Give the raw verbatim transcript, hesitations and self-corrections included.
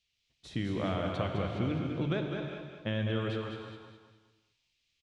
to uh, talk about food a little bit, and there was